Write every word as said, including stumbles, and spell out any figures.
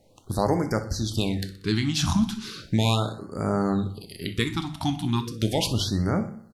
Waarom ik dat precies denk, dat weet ik niet zo goed. Maar uh, ik denk dat het komt omdat de wasmachine